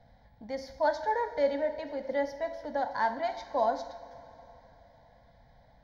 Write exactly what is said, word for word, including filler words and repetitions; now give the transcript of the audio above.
This first order derivative with respect to the average cost